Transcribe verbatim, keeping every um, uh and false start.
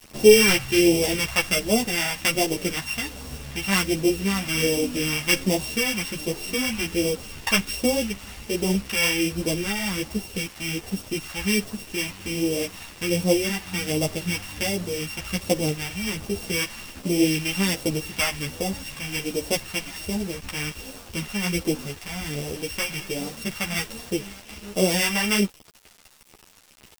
clients qui mettent en faveur à travers les commerçants. Les gens avaient besoin de, de vêtements chauds, de chaussures chaudes, de pâtes chaudes, et donc euh, évidemment euh, tout ce qui est tout ce qui est fourré, tout ce qui a été euh, les rayons pour la période froide, c'est très très bien vendu. En plus euh, les, les gens étaient des super de force, parce qu'il y avait des fortes productions, donc euh, donc tout le monde était content, euh, les femmes étaient très très bien actifs. Euh, en Allemagne,